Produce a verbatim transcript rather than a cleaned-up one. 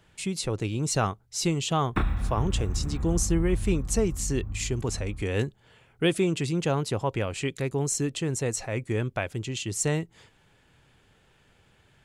需求的影响，线上房产经纪公司 Redfin 再次宣布裁员。Redfin 执行长九号表示，该公司正在裁员百分之十三。